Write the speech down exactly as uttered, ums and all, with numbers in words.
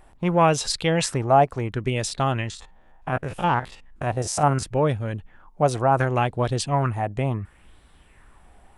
He was scarcely likely to be astonished at the fact that his son's boyhood was rather like what his own had been.